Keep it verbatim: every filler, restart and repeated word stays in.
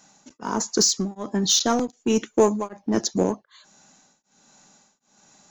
Vast, small and shallow feed forward network